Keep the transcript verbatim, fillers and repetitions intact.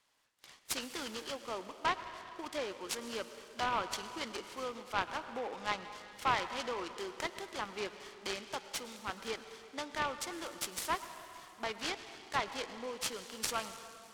Chính từ những yêu cầu bức bách, cụ thể của doanh nghiệp đòi hỏi chính quyền địa phương và các bộ ngành phải thay đổi từ cách thức làm việc đến tập trung hoàn thiện, nâng cao chất lượng chính sách. Bài viết cải thiện môi trường kinh doanh.